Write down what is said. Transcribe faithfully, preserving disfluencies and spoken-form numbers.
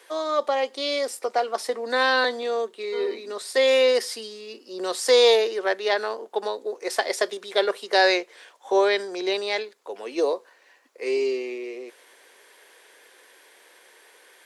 no, ¿para qué? Total va a ser un año, que y no sé, si, y no sé, y en realidad no, como esa, esa típica lógica de joven millennial como yo, eh,